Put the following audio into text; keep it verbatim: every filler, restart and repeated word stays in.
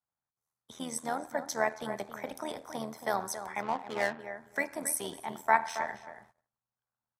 He is known for directing the critically acclaimed films Primal Fear, Frequency, and Fracture.